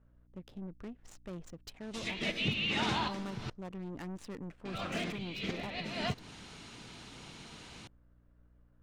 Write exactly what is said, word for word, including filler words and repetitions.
There came a brief space of terrible effort, all my fluttering, uncertain force of strength to the utmost.